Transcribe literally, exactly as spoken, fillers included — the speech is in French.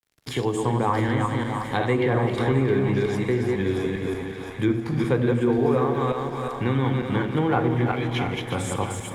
qui ressemble à rien, avec à l'entrée une espèce de, de pouf à deux euros là. Non, non, maintenant la République, ça sera